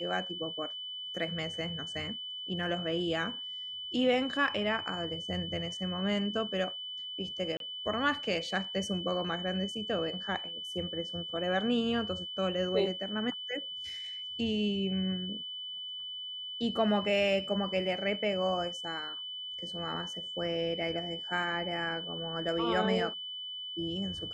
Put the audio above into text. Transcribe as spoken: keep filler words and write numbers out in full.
iba tipo por tres meses, no sé, y no los veía. Y Benja era adolescente en ese momento, pero viste que por más que ya estés un poco más grandecito, Benja eh, siempre es un forever niño, entonces todo le duele sí. eternamente. Y, y como que, como que le repegó esa, que su mamá se fuera y los dejara, como lo vivió Ay. medio y en su